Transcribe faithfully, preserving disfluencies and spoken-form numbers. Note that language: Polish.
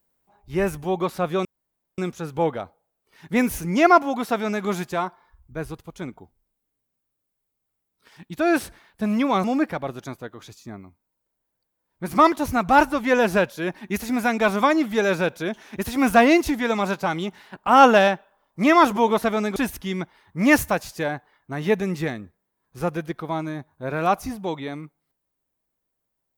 jest błogosławionym przez Boga. Więc nie ma błogosławionego życia bez odpoczynku. I to jest ten niuans, umyka bardzo często jako chrześcijanom. Więc mamy czas na bardzo wiele rzeczy, jesteśmy zaangażowani w wiele rzeczy, jesteśmy zajęci wieloma rzeczami, ale nie masz błogosławionego wszystkim, nie stać cię na jeden dzień zadedykowany relacji z Bogiem,